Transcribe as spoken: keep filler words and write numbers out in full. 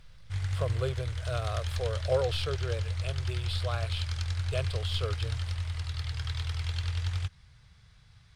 from leaving uh, for oral surgery at an M D slash dental surgeon.